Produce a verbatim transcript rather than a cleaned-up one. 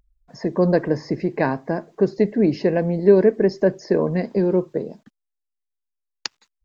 Seconda classificata, costituisce la migliore prestazione europea.